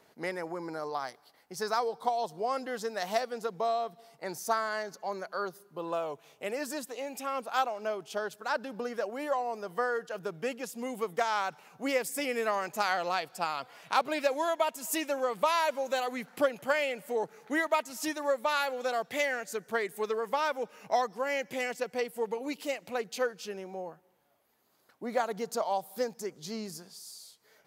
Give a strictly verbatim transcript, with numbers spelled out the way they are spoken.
men and women alike. He says, I will cause wonders in the heavens above and signs on the earth below. And is this the end times? I don't know, church, but I do believe that we are on the verge of the biggest move of God we have seen in our entire lifetime. I believe that we're about to see the revival that we've been praying for. We're about to see the revival that our parents have prayed for, the revival our grandparents have paid for, but we can't play church anymore. We got to get to authentic Jesus.